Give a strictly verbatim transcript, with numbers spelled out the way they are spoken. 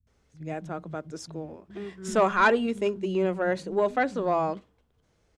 We got to talk about the school. Mm-hmm. So how do you think the university, well, first of all,